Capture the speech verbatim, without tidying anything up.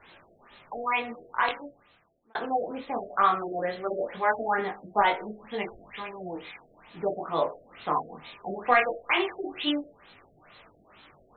And I just, we think um, there's a little bit to work on, but it's an extremely difficult song. And before I get any critique